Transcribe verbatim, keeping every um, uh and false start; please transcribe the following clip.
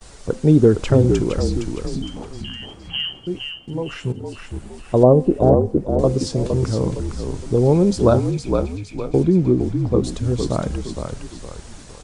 but neither turned to us. Motion. Along the act of the sinking cone, the woman's left, holding Ruth close to her side.